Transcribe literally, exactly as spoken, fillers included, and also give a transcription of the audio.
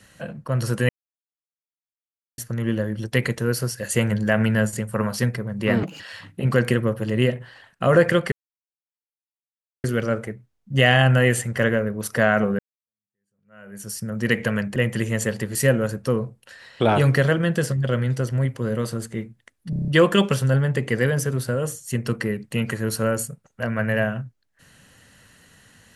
Cuando se tenía disponible la biblioteca y todo eso, se hacían en láminas de información que vendían Mm, en cualquier papelería. Ahora creo que es verdad que ya nadie se encarga de buscar o de nada de eso, sino directamente la inteligencia artificial lo hace todo. Y claro. aunque realmente son herramientas muy poderosas que yo creo personalmente que deben ser usadas, siento que tienen que ser usadas de manera